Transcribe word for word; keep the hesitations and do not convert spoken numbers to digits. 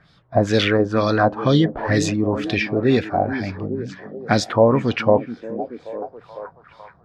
از رذالت‌های پذیرفته شده فرهنگی، از تعارف چاپ